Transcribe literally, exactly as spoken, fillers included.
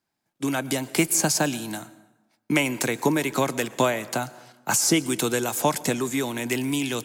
d'una bianchezza salina, mentre, come ricorda il poeta, a seguito della forte alluvione del milleottocentosessanta,